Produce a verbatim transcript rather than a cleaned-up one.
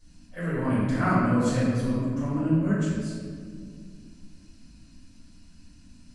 Everyone in town knows him as one of the prominent merchants.